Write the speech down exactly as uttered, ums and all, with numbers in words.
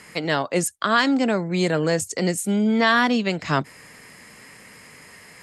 right now is I'm going to read a list and it's not even comp